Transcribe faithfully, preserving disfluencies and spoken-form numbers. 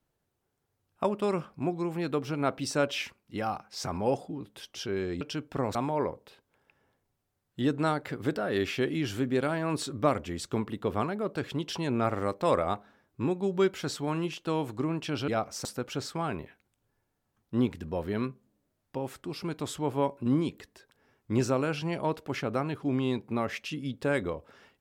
Autor mógł równie dobrze napisać ja samochód czy, czy prosty samolot. Jednak wydaje się, iż wybierając bardziej skomplikowanego technicznie narratora, mógłby przesłonić to w gruncie rzeczy jasne przesłanie. Nikt bowiem, powtórzmy to słowo nikt, niezależnie od posiadanych umiejętności i tego,